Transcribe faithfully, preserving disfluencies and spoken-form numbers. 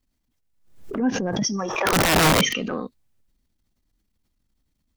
ロス私も行ったことあるんですけど、